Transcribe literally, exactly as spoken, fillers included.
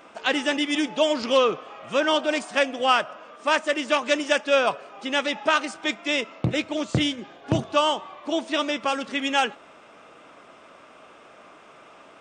à des individus dangereux venant de l'extrême droite, face à des organisateurs qui n'avaient pas respecté les consignes pourtant confirmées par le tribunal.